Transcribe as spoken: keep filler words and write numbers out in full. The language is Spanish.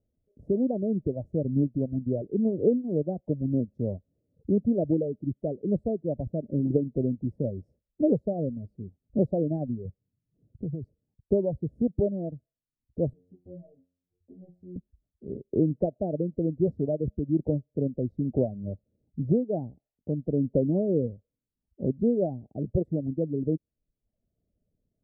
seguramente va a ser mi último mundial. Él no, él no lo da como un hecho. Él no tiene la bola de cristal. Él no sabe qué va a pasar en el veinte veintiséis. No lo sabe Messi. No lo sabe nadie. Entonces, todo hace suponer, todo hace suponer que Messi eh, en Qatar veinte veintidós se va a despedir con treinta y cinco años. Llega con treinta y nueve o llega al próximo mundial del veinte.